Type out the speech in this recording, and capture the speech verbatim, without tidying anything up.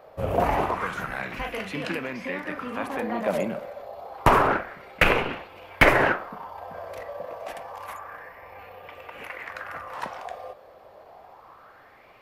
Poco personal. Simplemente te cruzaste en mi camino.